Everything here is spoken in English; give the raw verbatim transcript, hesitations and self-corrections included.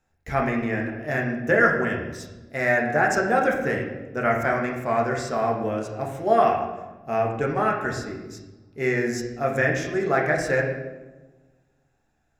coming in and their whims. And that's another thing that our founding fathers saw was a flaw of democracies, is eventually, like I said,